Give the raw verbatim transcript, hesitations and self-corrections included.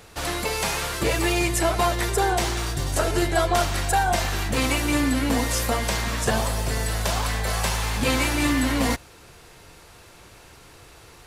Yemeği tabakta, tadı damakta, gelinin mutfakta. Gelinin